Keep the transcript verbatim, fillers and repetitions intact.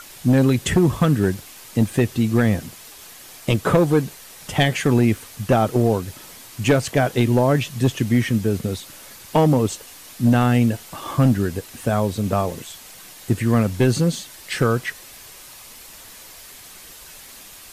nearly two hundred fifty grand. And covid tax relief dot org just got a large distribution business almost nine hundred thousand dollars. If you run a business, church,